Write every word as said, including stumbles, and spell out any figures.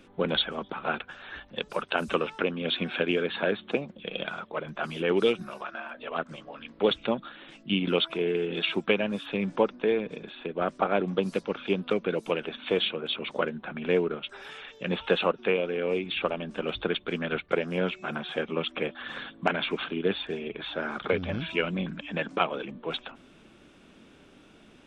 bueno, se va a pagar. Eh, por tanto, los premios inferiores a este, eh, a cuarenta mil euros, no van a llevar ningún impuesto, y los que superan ese importe eh, se va a pagar un veinte por ciento, pero por el exceso de esos cuarenta mil euros. En este sorteo de hoy, solamente los tres primeros premios van a ser los que van a sufrir ese, esa retención en, en el pago del impuesto.